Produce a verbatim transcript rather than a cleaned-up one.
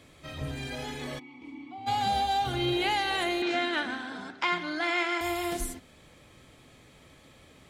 Oh, yeah, yeah, at last.